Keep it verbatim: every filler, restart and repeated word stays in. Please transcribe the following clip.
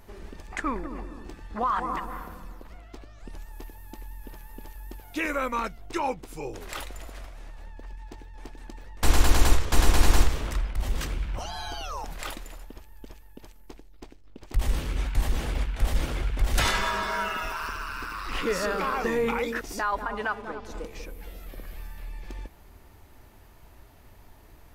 two, one. Give him a gobful! Here, now find an upgrade station.